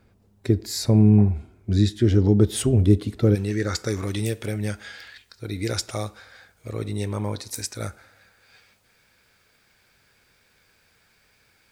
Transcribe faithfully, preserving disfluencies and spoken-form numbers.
Keď som zistil, že vôbec sú deti, ktoré nevyrastajú v rodine, pre mňa, ktorý vyrastal v rodine, mama, otec, sestra,